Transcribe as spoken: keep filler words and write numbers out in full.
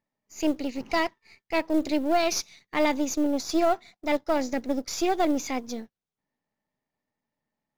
simplificat que contribueix a la disminució del cost de producció del missatge.